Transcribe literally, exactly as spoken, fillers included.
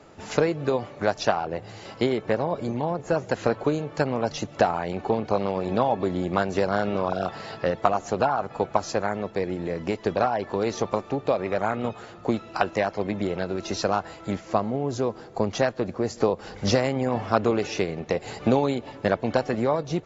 Freddo glaciale, e però i Mozart frequentano la città, incontrano i nobili, mangeranno a eh, Palazzo d'Arco, passeranno per il ghetto ebraico e soprattutto arriveranno qui al Teatro Bibbiena, dove ci sarà il famoso concerto di questo genio adolescente. Noi nella puntata di oggi